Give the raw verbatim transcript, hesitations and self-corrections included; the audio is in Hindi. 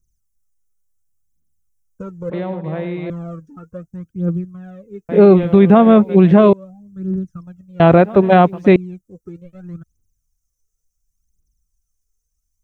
सब बढ़िया हूँ भाई। और जहाँ तक है कि अभी मैं एक अ, दुविधा में उलझा हुआ हूँ, मेरे समझ नहीं आ रहा है, तो मैं आपसे एक ओपिनियन लेना